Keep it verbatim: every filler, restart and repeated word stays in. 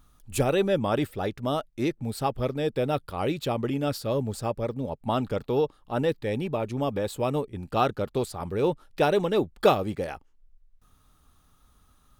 જ્યારે મેં મારી ફ્લાઇટમાં એક મુસાફરને તેના કાળી ચામડીના સહ મુસાફરનું અપમાન કરતો અને તેની બાજુમાં બેસવાનો ઇનકાર કરતો સાંભળ્યો ત્યારે મને ઉબકા આવી ગયા.